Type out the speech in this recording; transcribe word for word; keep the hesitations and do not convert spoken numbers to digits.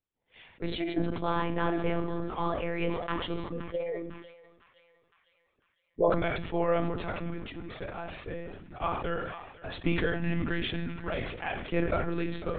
Restrictions apply, not available in all areas. Actual similarities. Welcome back to Forum. We're talking with Julie Fayad, an author, a speaker, and an immigration rights advocate about her latest book,